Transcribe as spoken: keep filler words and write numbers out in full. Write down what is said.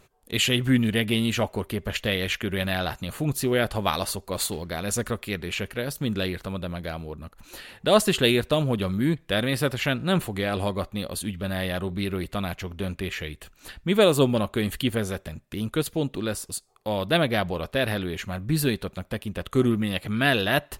És egy bűnüregény is akkor képes teljes körűen ellátni a funkcióját, ha válaszokkal szolgál ezekre a kérdésekre. Ezt mind leírtam a Demegámornak. De azt is leírtam, hogy a mű természetesen nem fogja elhallgatni az ügyben eljáró bírói tanácsok döntéseit. Mivel azonban a könyv kifejezetten tényközpontú lesz, a Demegáborra terhelő és már bizonyítottnak tekintett körülmények mellett